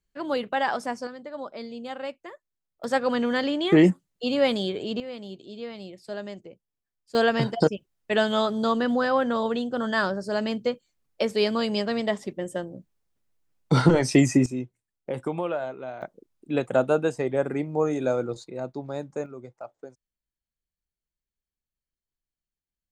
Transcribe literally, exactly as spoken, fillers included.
como ir para, o sea, solamente como en línea recta, o sea, como en una línea, Sí. ir y venir, ir y venir, ir y venir, solamente, solamente así, pero no, no me muevo, no brinco, no nada, o sea, solamente estoy en movimiento mientras estoy pensando. Sí, sí, sí. Es como la, la, le tratas de seguir el ritmo y la velocidad a tu mente en lo que estás pensando.